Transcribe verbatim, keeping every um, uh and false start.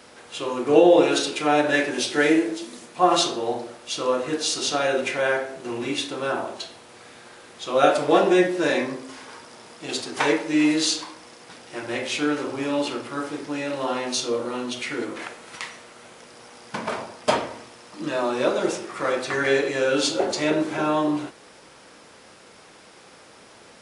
So the goal is to try and make it as straight as possible so it hits the side of the track the least amount. So that's one big thing, is to take these and make sure the wheels are perfectly in line so it runs true. Now the other criteria is a ten pound